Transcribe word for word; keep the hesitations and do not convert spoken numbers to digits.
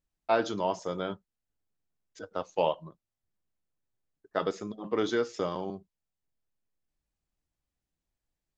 nossa, né? De certa forma. Acaba sendo uma projeção.